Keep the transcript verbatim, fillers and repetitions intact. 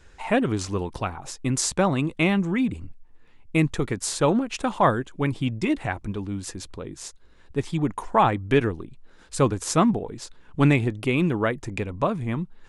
head of his little class in spelling and reading, and took it so much to heart when he did happen to lose his place that he would cry bitterly, so that some boys, when they had gained the right to get above him,